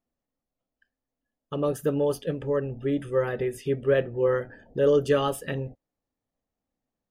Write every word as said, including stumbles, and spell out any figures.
Amongst the most important wheat varieties he bred were Little Joss and